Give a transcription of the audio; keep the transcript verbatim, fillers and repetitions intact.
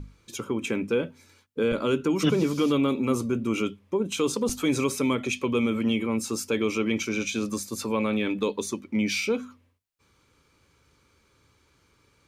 trochę ucięty, ale to łóżko nie wygląda na, na zbyt duże. Powiedz, czy osoba z twoim wzrostem ma jakieś problemy wynikające z tego, że większość rzeczy jest dostosowana, nie wiem, do osób niższych?